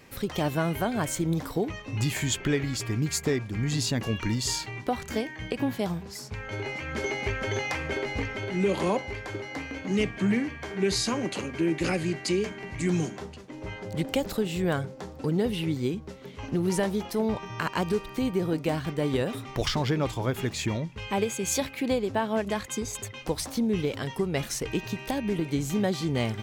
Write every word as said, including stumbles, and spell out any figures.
Africa vingt vingt à ses micros diffuse playlists et mixtapes de musiciens complices, portraits et conférences. L'Europe n'est plus le centre de gravité du monde. Du quatre juin au neuf juillet, nous vous invitons à adopter des regards d'ailleurs pour changer notre réflexion, à laisser circuler les paroles d'artistes pour stimuler un commerce équitable des imaginaires.